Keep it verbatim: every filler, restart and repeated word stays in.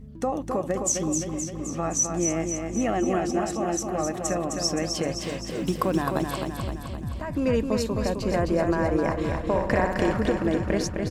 Toľko vecí vlastne nielen u nás na Slovensku, ale v celom svete vykonávať. Tak, milí poslucháči Rádia Mária, po krátkej hudobnej prestávke